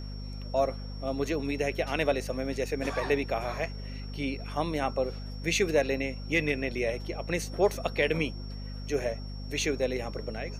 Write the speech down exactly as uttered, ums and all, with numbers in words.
और मुझे उम्मीद है कि आने वाले समय में, जैसे मैंने पहले भी कहा है, कि हम यहाँ पर विश्वविद्यालय ने ये निर्णय लिया है कि अपनी स्पोर्ट्स अकेडमी जो है विश्वविद्यालय यहाँ पर बनाएगा।